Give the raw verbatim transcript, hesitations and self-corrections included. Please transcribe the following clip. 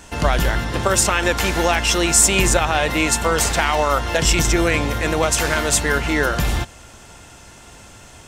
project. The first time that people actually see Zaha Hadid's first tower that she's doing in the Western Hemisphere here.